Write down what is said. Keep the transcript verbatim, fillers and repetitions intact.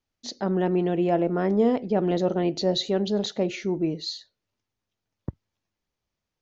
amb la minoria alemanya i amb les organitzacions dels caixubis.